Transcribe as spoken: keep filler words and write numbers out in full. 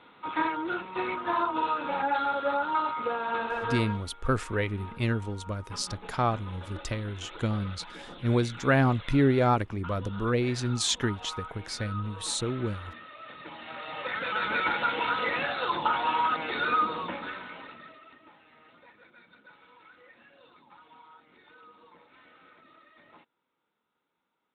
din was perforated in intervals by the staccato of the Terror's guns, and was drowned periodically by the brazen screech that Quicksand knew so well.